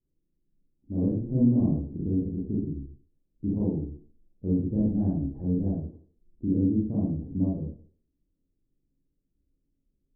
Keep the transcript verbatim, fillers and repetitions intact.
Now when he came nigh to the gate of the city, behold, there was a dead man carried out, the only son of his mother.